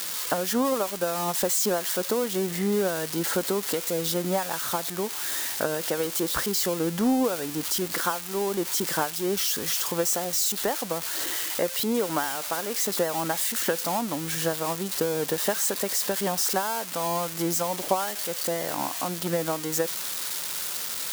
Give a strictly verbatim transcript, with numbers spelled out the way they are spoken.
Un jour, lors d'un festival photo, j'ai vu euh, des photos qui étaient géniales à ras de l'eau, euh, qui avaient été prises sur le Doubs, avec des petits gravelots, les petits graviers. Je, je trouvais ça superbe. Et puis, on m'a parlé que c'était en affût flottant, donc j'avais envie de, de faire cette expérience-là dans des endroits qui étaient, en, entre guillemets, dans des